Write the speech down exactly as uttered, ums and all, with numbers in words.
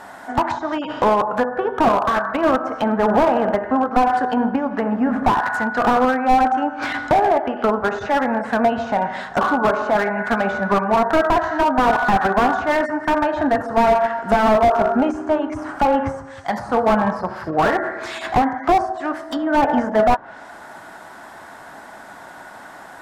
Actually, uh, the people are built in the way that we would like to inbuild the new facts into our reality. Earlier people were sharing information, uh, who were sharing information were more professional. Now everyone shares information. That's why there are a lot of mistakes, fakes, and so on and so forth. And post-truth era is the